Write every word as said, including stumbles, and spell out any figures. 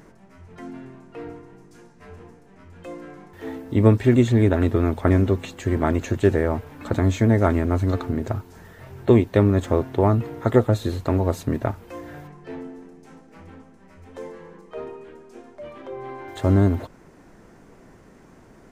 이번 필기실기 난이도는 관연도 기출이 많이 출제되어 가장 쉬운 해가 아니었나 생각합니다. 또 이 때문에 저 또한 합격할 수 있었던 것 같습니다. 저는